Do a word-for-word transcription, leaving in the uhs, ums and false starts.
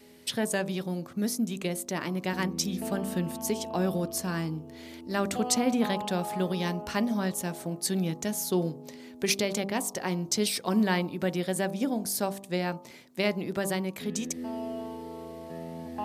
Reservierung müssen die Gäste eine Garantie von fünfzig Euro zahlen. Laut Hoteldirektor Florian Pannholzer funktioniert das so. Bestellt der Gast einen Tisch online über die Reservierungssoftware, werden über seine Kredit